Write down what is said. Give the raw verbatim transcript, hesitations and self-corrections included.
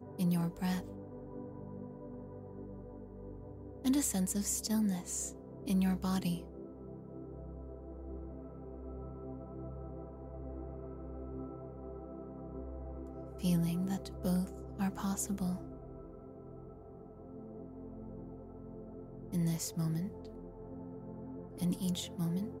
in your breath, and a sense of stillness in your body. Feeling that both are possible in this moment and each moment